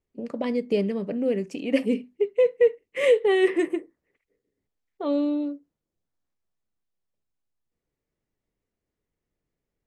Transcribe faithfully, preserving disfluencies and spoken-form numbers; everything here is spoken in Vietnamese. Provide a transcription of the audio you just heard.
Cũng có bao nhiêu tiền đâu mà vẫn nuôi được chị đây. Ừ.